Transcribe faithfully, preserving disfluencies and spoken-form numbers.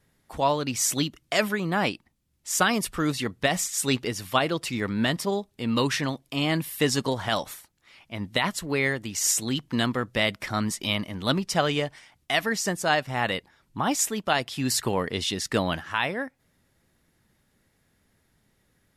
quality sleep every night. Science proves your best sleep is vital to your mental, emotional, and physical health. And that's where the Sleep Number bed comes in. And let me tell you, ever since I've had it, my sleep I Q score is just going higher